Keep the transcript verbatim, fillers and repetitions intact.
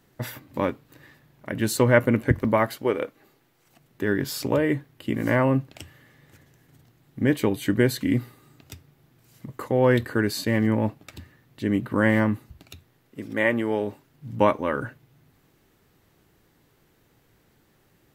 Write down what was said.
but I just so happened to pick the box with it. Darius Slay, Keenan Allen, Mitchell Trubisky, McCoy, Curtis Samuel, Jimmy Graham, Emmanuel Butler.